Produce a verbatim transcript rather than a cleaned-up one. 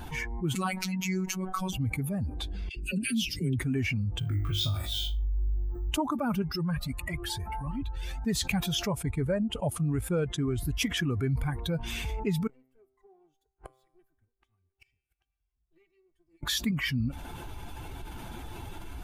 was likely due to a cosmic event, an asteroid collision to be precise. Talk about a dramatic exit, right? This catastrophic event, often referred to as the Chicxulub impactor, is believed to have caused a significant climate shift, leading to the extinction